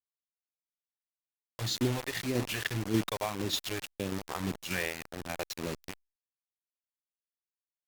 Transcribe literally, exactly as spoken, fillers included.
Oes modd i chi edrych yn fwy gofalus drwy'r ffilm am y dre yng Nghaeradiology?